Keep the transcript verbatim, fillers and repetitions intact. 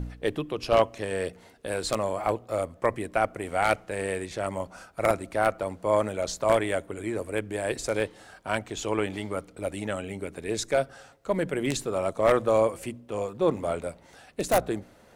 E tutto ciò che eh, sono uh, proprietà private, diciamo, radicata un po' nella storia, quello lì dovrebbe essere anche solo in lingua ladina o in lingua tedesca, come previsto dall'accordo Fitto-Durnwalder. È stato